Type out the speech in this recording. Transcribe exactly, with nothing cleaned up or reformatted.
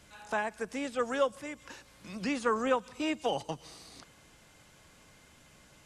fact that these are real people. These are real people.